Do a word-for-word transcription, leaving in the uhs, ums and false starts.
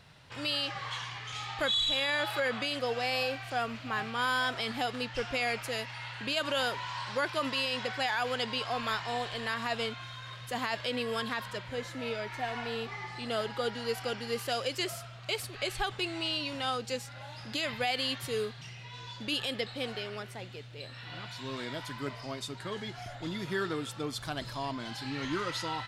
me prepare for being away from my mom and help me prepare to be able to work on being the player I want to be on my own and not having to have anyone have to push me or tell me, you know, go do this, go do this. So it just, it's, it's helping me, you know, just get ready to be independent once I get there. Absolutely, and that's a good point. So Kobe, when you hear those those kind of comments, and you know, you're a sophomore,